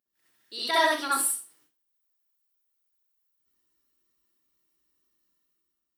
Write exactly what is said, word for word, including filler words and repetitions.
いただきます。